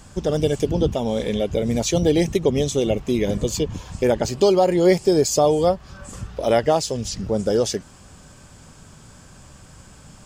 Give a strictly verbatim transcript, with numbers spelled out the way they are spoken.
Justamente en este punto estamos en la terminación del este y comienzo del Artigas, entonces era casi todo el barrio este de Sauga, para acá son cincuenta y dos hectáreas.